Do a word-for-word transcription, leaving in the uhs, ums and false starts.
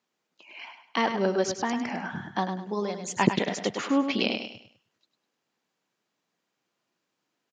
Edward was banker, and Williams acted as the croupier.